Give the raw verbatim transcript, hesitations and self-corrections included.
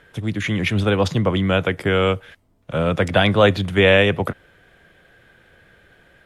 takový tušení, o čem se tady vlastně bavíme, tak, tak Dying Light dva je pokračování